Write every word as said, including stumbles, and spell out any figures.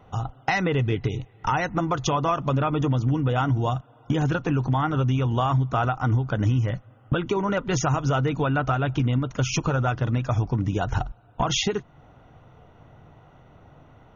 ऐ मेरे बेटे, आयत नंबर चौदह और पंद्रह में जो मजमून बयान हुआ ये हजरत लुकमान रदी अल्लाह ताला अन्हु का नहीं है, बल्कि उन्होंने अपने साहबजादे को अल्लाह ताला की नेमत का शुक्र अदा करने का हुक्म दिया था और शिर्क